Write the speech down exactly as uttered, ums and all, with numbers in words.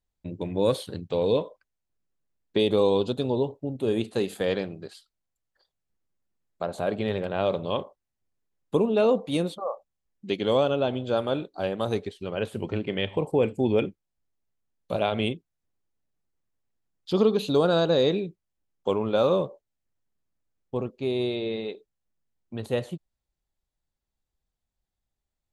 con vos en todo, pero yo tengo dos puntos de vista diferentes para saber quién es el ganador, ¿no? Por un lado, pienso de que lo va a ganar Lamine Yamal, además de que se lo merece porque es el que mejor juega el fútbol, para mí. Yo creo que se lo van a dar a él, por un lado, porque necesita